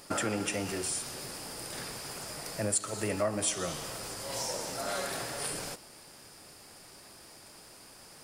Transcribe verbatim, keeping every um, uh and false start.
tuning changes, and it's called The Enormous Room.